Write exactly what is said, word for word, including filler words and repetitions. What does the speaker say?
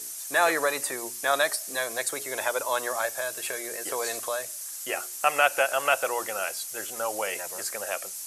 Now you're ready to, now next now next week you're going to have it on your iPad to show you, yes. so it in play? Yeah, I'm not that I'm not that organized. There's no way Never. it's going to happen.